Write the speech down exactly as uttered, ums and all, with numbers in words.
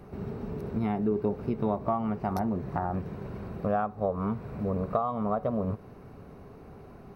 เนี่ยดูตัวที่ตัวกล้องมันสามารถหมุนตามเวลาผมหมุนกล้องมันก็จะหมุน